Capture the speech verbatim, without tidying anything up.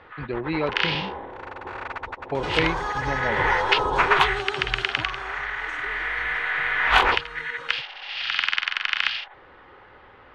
the real thing for fake no more.